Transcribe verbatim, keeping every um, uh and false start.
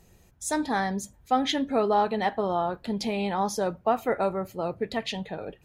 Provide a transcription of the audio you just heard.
Sometimes, function prolog and epilogue contain also buffer overflow protection code.